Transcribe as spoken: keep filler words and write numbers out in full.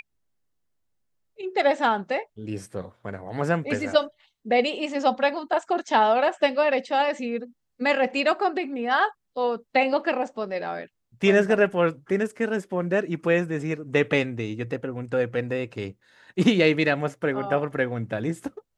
Interesante. Listo. Bueno, vamos a Y si empezar. son, Beni, y si son preguntas corchadoras, ¿tengo derecho a decir, me retiro con dignidad o tengo que responder? A ver, Tienes que, cuéntame. repor- tienes que responder y puedes decir depende. Y yo te pregunto depende de qué. Y ahí miramos pregunta por Ah, pregunta, ¿listo?